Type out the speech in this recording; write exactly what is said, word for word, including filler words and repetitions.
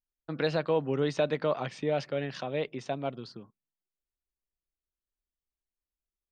Enpresako buru izateko akzio askoren jabe izan behar duzu.